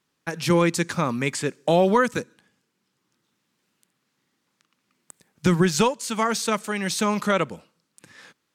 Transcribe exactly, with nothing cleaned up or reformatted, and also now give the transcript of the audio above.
that joy to come makes it all worth it. The results of our suffering are so incredible.